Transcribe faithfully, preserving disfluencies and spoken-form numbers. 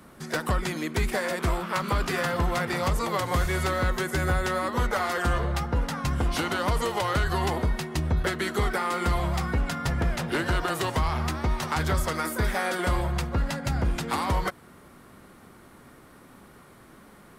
They're calling me big head, oh, I'm not there, oh. I dey hustle for money, so everything I do, I put down, yo. She dey hustle for ego, baby go down low. You give me so far, I just wanna say hello.